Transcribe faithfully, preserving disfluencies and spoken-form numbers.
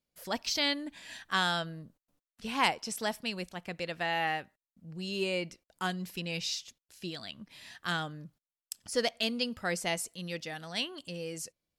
reflection. Um, yeah, it just left me with like a bit of a weird, unfinished feeling. Um, so the ending process in your journaling is